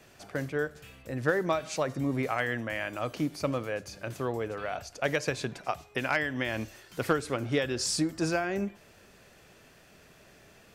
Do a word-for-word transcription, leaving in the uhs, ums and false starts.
printer, and very much like the movie Iron Man, I'll keep some of it and throw away the rest. I guess I should, uh, in Iron Man, the first one, he had his suit design.